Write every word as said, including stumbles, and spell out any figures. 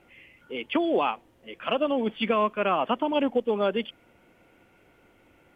えー、今日は体の内側から温まることができ